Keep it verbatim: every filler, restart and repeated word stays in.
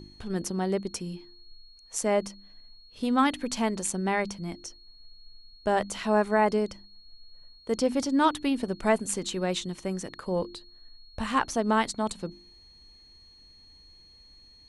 compliments on my liberty, said he might pretend to some merit in it, but however added that if it had not been for the present situation of things at court, perhaps I might not have